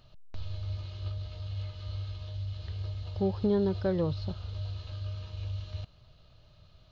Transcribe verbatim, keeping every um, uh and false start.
кухня на колесах